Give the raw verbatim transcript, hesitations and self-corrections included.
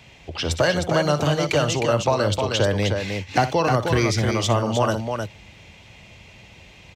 Ennen kuin mennään tähän ikään suureen paljastukseen, niin tämä koronakriisihän on saanut monet